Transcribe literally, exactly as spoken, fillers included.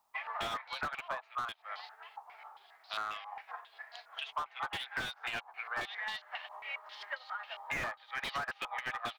Um, we're not going to play tonight, but um, just wanted to be kind of the reaction. Yeah, because when you write a song, you really have